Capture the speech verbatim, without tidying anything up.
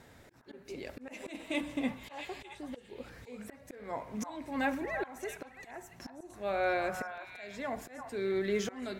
Le pire. Quelque chose de beau. Exactement. Donc on a voulu lancer ce podcast pour euh, faire partager en fait euh, les gens de notre